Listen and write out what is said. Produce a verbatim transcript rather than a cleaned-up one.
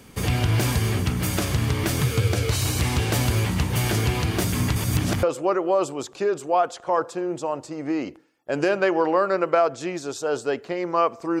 Because what it was was kids watched cartoons on T V, and then they were learning about Jesus as they came up through